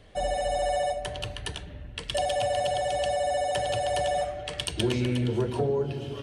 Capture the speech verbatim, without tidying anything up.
We record